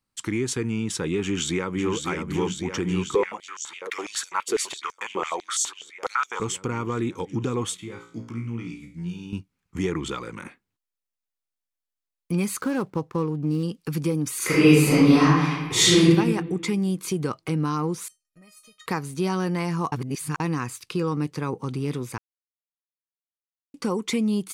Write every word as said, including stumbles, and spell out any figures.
Vzkriesení sa Ježiš zjavil aj dvom učeníkom, ktorí sa na ceste do Emaus práve rozprávali o udalostiach uplynulých dní v Jeruzaleme. Neskoro popoludní, v deň vzkriesenia, šli dvaja učeníci do Emaus, mestečka vzdialeného a dvanásť kilometrov od Jeruzalema. Títo učeníci